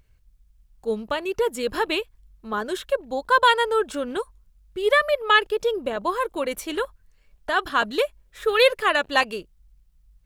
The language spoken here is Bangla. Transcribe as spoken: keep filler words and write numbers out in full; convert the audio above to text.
কোম্পানিটা যেভাবে মানুষকে বোকা বানানোর জন্য পিরামিড মার্কেটিং ব্যবহার করেছিল তা ভাবলে শরীর খারাপ লাগে।